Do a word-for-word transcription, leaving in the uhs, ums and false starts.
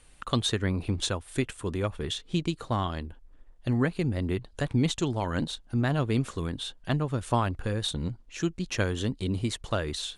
Considering himself fit for the office, he declined, and recommended that Mister Lawrence, a man of influence and of a fine person, should be chosen in his place.